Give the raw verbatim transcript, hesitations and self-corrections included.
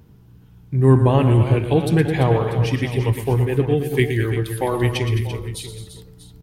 Nurbanu had ultimate power and she became a formidable figure with far-reaching influence.